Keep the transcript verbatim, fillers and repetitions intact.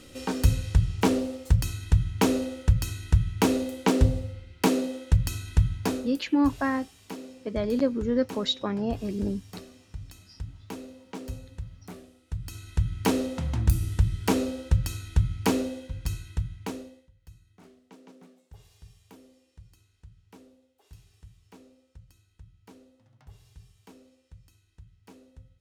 یک ماه بعد به دلیل وجود پشتوانه علمی